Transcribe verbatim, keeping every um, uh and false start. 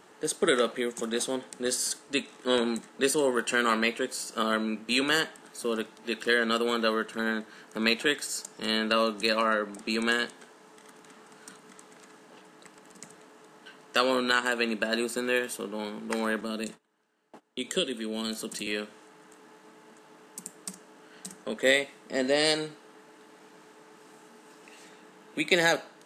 let's put it up here for this one. This the, um this will return our matrix, um BioMat. So to declare another one that will return a matrix, and that will get our BioMat. That will not have any values in there, so don't don't worry about it. You could if you want, it's up to you. Okay, and then we can have